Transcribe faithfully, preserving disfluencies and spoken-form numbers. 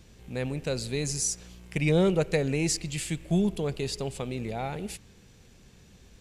né? Muitas vezes criando até leis que dificultam a questão familiar, enfim.